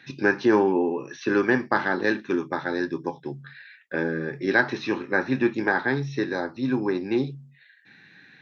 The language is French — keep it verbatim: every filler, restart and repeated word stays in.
Tu te maintiens au c'est le même parallèle que le parallèle de Porto. Heu et là, tu es sur la ville de Guimarães, c'est la ville où est né